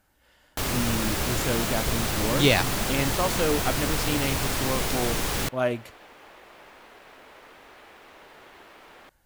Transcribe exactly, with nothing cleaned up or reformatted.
the Russo-Japanese War. Yeah. And it's also, I've never seen a historical, like,